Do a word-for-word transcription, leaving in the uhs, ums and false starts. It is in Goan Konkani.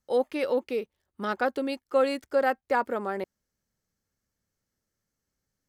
ओके ओके म्हाका तुमी कळीत करात त्या प्रमाणे.